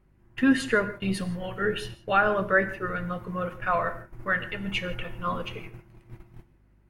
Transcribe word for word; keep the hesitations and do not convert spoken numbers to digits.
Two-stroke diesel motors, while a breakthrough in locomotive power, were an immature technology.